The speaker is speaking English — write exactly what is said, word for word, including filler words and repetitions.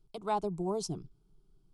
It rather bores him.